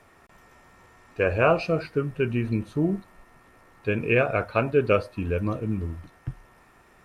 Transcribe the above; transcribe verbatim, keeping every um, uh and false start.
Der Herrscher stimmte diesem zu, denn er erkannte das Dilemma im Nu.